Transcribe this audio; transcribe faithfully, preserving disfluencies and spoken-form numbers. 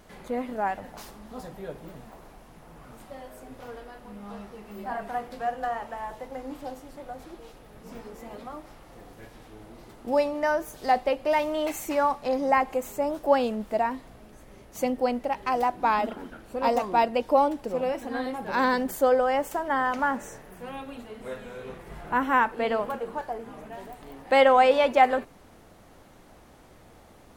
Sí, es raro. No sentido tiene. Ustedes sin problema con no, para, para activar la, la tecla inicio así solo así, sin, sin el mouse. Windows, la tecla inicio es la que se encuentra se encuentra a la par solo a la con, par de control. Solo esa nada más. Ah, solo esa nada más. Solo Windows. Ajá, pero pero ella ya lo